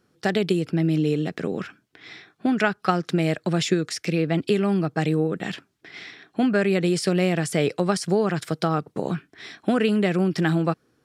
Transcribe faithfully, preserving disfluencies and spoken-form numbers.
flyttade dit med min lillebror. Hon drack allt mer och var sjukskriven i långa perioder. Hon började isolera sig och var svår att få tag på. Hon ringde runt när hon var